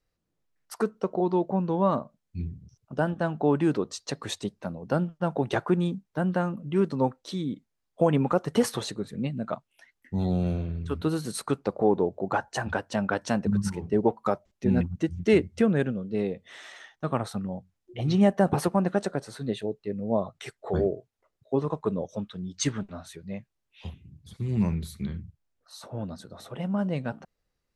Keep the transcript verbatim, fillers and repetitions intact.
作ったコードを今度は、うん、だんだんこう流度をちっちゃくしていったのを、だんだんこう逆に、だんだん流度の大きい方に向かってテストしていくんですよね。なんか、ちょっとずつ作ったコードをこうガッチャンガッチャンガッチャンってくっつけて動くかっていうなってって、っていうのをやるので、だからその、エンジニアってパソコンでカチャカチャするんでしょっていうのは結構、はい、コード書くのは本当に一部なんですよね。あ、そうなんですね。そうなんですよ。それまでが